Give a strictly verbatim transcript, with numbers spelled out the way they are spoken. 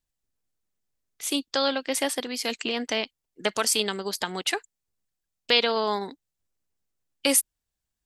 Sí, todo lo que sea servicio al cliente de por sí no me gusta mucho, pero es